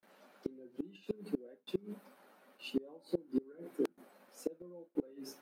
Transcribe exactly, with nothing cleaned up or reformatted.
In addition to acting, she also directed several plays